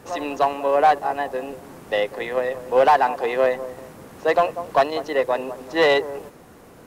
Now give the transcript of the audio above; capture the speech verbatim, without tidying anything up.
心中无力，安那阵袂开花，无力人开花。所以讲，关于即个关，即个